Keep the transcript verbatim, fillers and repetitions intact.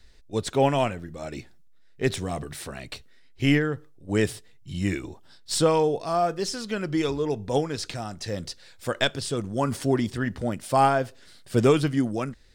What's going on, everybody? It's Robert Frank here with you. So uh, this is going to be a little bonus content for episode one forty-three point five. For those of you wondering,